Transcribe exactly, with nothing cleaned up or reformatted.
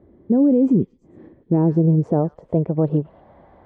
No, it isn't, rousing himself to think of what he